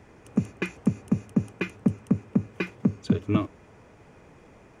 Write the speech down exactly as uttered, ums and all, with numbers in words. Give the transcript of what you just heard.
So it's not